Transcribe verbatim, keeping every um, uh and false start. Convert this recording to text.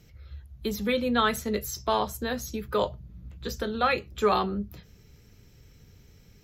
is really nice in its sparseness. You've got just a light drum,